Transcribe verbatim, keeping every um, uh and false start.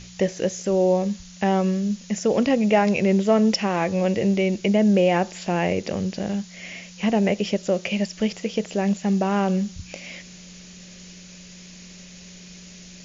das ist so, ähm, ist so untergegangen in den Sonntagen und in den in der Mehrzeit. Und äh, ja, da merke ich jetzt so, okay, das bricht sich jetzt langsam Bahn.